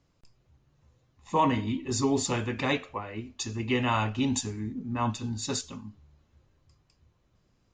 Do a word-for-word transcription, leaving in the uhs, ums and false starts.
Fonni is also the gateway to the Gennargentu mountain system.